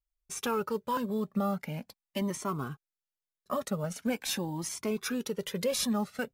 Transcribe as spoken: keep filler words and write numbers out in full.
Historical Byward Market, in the summer. Ottawa's rickshaws stay true to the traditional foot